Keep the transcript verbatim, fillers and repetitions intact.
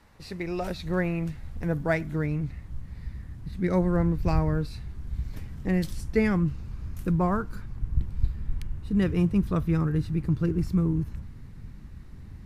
It should be lush green and a bright green. It should be overrun with flowers. And its stem, the bark, shouldn't have anything fluffy on it. It should be completely smooth.